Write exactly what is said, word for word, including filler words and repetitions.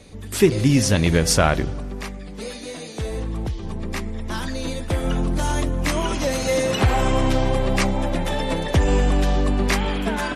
Feliz aniversário!